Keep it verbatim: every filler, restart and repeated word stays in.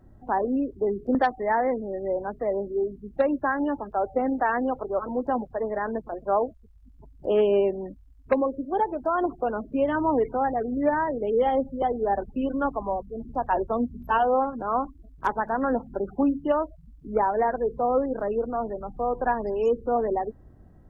Ahí de distintas edades, desde, no sé, desde dieciséis años hasta ochenta años, porque van muchas mujeres grandes al show. Eh, como si fuera que todas nos conociéramos de toda la vida, y la idea es ir a divertirnos, como quien usa calzón quitado, ¿no? A sacarnos los prejuicios y a hablar de todo y reírnos de nosotras, de eso, de la vida.